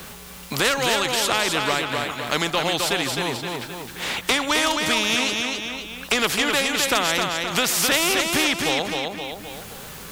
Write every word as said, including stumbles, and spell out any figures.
They're all excited right now. I mean, the whole city's moved. It will be, in a few days' time, the same people